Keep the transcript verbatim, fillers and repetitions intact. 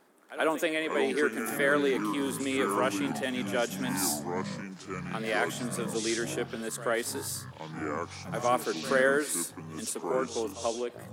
I don't think anybody here can fairly accuse me of rushing to any judgments on the actions of the leadership in this crisis. I've offered prayers and support, both public